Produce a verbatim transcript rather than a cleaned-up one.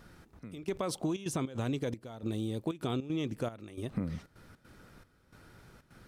इनके पास कोई संवैधानिक अधिकार नहीं है, कोई कानूनी अधिकार नहीं है।